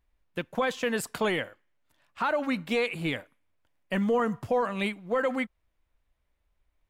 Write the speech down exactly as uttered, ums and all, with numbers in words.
The question is clear. How do we get here? And more importantly, where do we